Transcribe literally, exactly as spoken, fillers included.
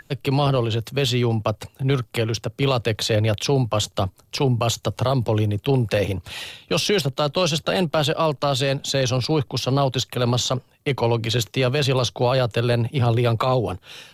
Kaikki mahdolliset vesijumpat nyrkkeilystä pilatekseen ja zumpasta, zumbasta trampoliinitunteihin. Jos syystä tai toisesta en pääse altaaseen, seison suihkussa nautiskelemassa ekologisesti ja vesilaskua ajatellen ihan liian kauan.